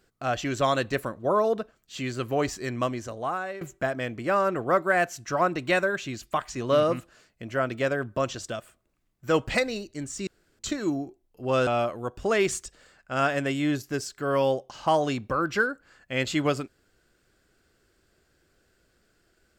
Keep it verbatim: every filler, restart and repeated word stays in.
Uh, she was on A Different World. She's a voice in Mummies Alive, Batman Beyond, Rugrats, Drawn Together. She's Foxy Love mm-hmm. in Drawn Together, bunch of stuff. Though Penny in season two was uh, replaced, uh, and they used this girl, Holly Berger, and she wasn't